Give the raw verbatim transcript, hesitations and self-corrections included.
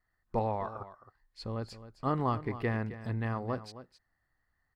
bar. So let's unlock again, and now let's